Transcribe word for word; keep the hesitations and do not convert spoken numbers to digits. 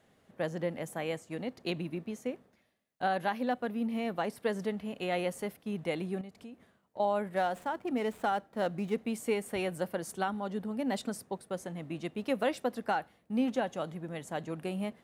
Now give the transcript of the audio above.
President S I S unit A B V P से, राहिला परवीन है, वाइस प्रेसिडेंट हैं ए आई एस एफ की दिल्ली यूनिट की, और साथ ही मेरे साथ बीजेपी से सैयद जफर इस्लाम मौजूद होंगे, नेशनल स्पोक्स पर्सन है बीजेपी के। वरिष्ठ पत्रकार नीरजा चौधरी भी मेरे साथ जुड़ गई हैं।